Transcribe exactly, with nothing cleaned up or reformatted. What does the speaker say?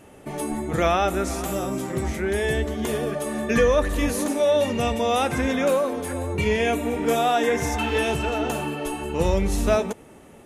Радостном круженье, легкий словно мотылек, не пугая света, он с собой